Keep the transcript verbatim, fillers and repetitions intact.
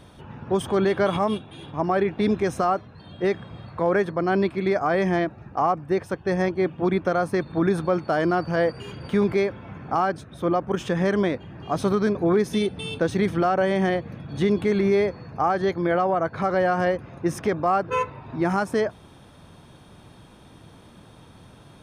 उसको लेकर हम हमारी टीम के साथ एक कवरेज बनाने के लिए आए हैं। आप देख सकते हैं कि पूरी तरह से पुलिस बल तैनात है, क्योंकि आज सोलापुर शहर में असदुद्दीन ओवैसी तशरीफ़ ला रहे हैं, जिनके लिए आज एक मेड़ावा रखा गया है। इसके बाद यहाँ से